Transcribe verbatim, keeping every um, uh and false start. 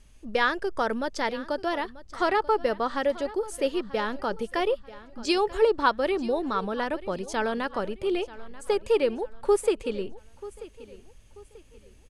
Bank କର୍ମଚାରୀଙ୍କ ଦ୍ୱାରା ଖରାପ ବ୍ୟବହାର ଯୋଗୁଁ ସେହି ବ୍ୟାଙ୍କ ଅଧିକାରୀ ଯେଉଁଭଳି ଭାବରେ ମୋ ମାମଲାର ପରିଚାଳନା କରିଥିଲେ, ସେଥିରେ ମୁଁ ଖୁସି ଥିଲି।